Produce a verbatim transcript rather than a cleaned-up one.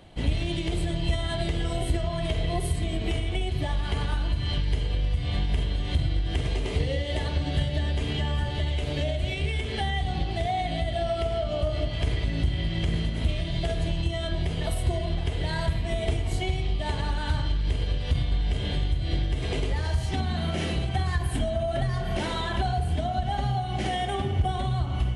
Mi disegnare illusioni e possibilità, e la moneta di alle per il velo nero. Immaginiamo nasconda la felicità. Lasciami da sola, farlo solo per un po'.